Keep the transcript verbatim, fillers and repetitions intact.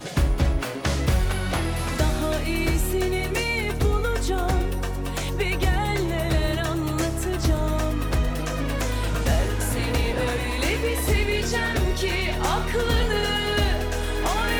Daha iyisini mi bulacağım? Bir gel neler anlatacağım. Ben seni öyle bir seveceğim ki aklını oynatacağım.